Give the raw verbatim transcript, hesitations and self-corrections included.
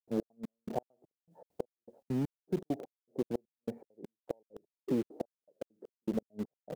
one main task. Multiple characters were necessary to follow to set up a main task.